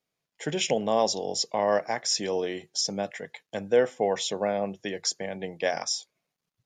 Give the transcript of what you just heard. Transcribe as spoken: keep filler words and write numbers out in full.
Traditional nozzles are axially symmetric and therefore surround the expanding gas.